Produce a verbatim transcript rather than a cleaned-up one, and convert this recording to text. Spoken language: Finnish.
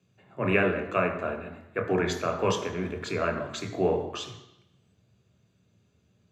on jälleen kaitainen ja puristaa kosken yhdeksi ainoaksi kuohuksi.